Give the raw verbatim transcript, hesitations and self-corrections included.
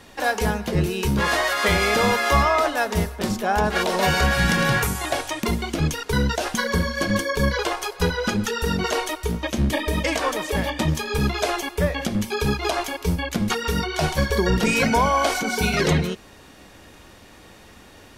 Cara de angelito, pero cola de pescado. Y con ustedes, eh. tuvimos un sirenito.